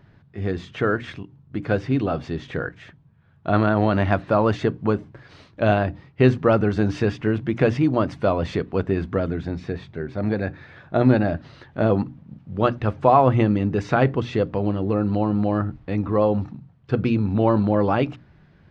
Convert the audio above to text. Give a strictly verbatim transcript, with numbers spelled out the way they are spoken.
his church because he loves his church. Um, I want to have fellowship with uh, his brothers and sisters because he wants fellowship with his brothers and sisters. I'm gonna, I'm gonna um, want to follow him in discipleship. I want to learn more and more and grow to be more and more like him.